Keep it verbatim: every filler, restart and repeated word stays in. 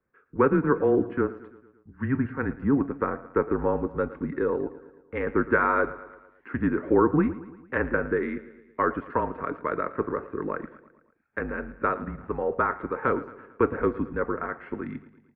Whether they're all just really trying to deal with the fact that their mom was mentally ill and their dad treated it horribly, and then they are just traumatized by that for the rest of their life. And then that leads them all back to the house, but the house was never actually